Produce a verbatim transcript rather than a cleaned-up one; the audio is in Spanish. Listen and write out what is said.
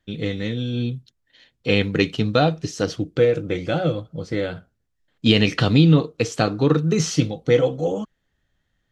Él, él, en Breaking Bad está súper delgado, o sea, y en el camino está gordísimo, pero